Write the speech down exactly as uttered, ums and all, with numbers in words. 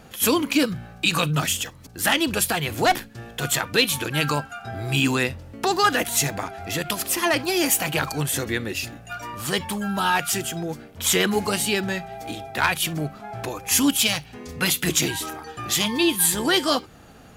cunkiem i godnością. Zanim dostanie w łeb, to trzeba być do niego miły. Pogadać trzeba, że to wcale nie jest tak, jak on sobie myśli. Wytłumaczyć mu, czemu go zjemy i dać mu poczucie bezpieczeństwa, że nic złego